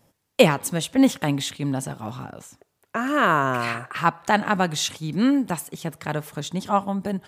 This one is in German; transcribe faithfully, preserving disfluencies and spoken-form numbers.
Er hat zum Beispiel nicht reingeschrieben, dass er Raucher ist. Ah. Hab dann aber geschrieben, dass ich jetzt gerade frisch nicht Raucherin bin